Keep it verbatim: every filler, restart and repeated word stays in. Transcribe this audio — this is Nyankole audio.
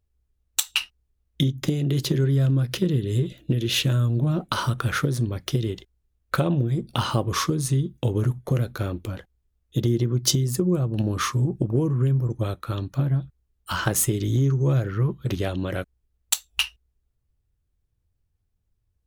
Itendekero rya Makerere nirishangwa aha kashozi Makerere, kamwe aha bushozi oburikukora Kampala. Riri bukiizi bwa bumosho bw'orurembo rwa Kampala aha seeri y'eirwariro rya Maraga.